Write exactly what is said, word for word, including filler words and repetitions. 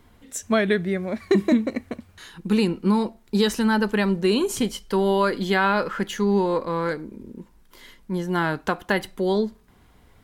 Мою любимую. Блин, ну, если надо прям дэнсить, то я хочу, э, не знаю, топтать пол.